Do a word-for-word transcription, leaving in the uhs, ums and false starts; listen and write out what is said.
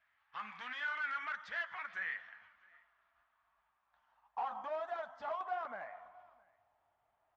हम दुनिया में नंबर छह पर थे और दो हज़ार चौदह में